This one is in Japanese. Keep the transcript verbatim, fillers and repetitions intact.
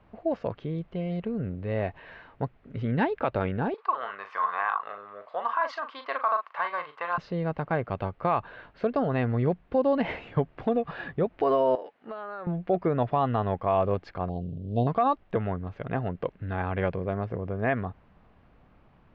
放送を聞いているんで、まあ、いない方はいないと思うんですよね。もうこの配信を聞いてる方って大概リテラシーが高い方か、それともね、もうよっぽどね、よっぽど、よっぽど、まあ、僕のファンなのか、どっちかなのかなって思いますよね、ほんと。ありがとうございますということでね、まあ